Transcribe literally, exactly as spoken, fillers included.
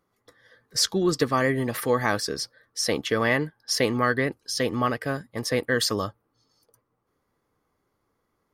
The school is divided into four houses: Saint Joanne, Saint Margaret, Saint Monica and Saint Ursula.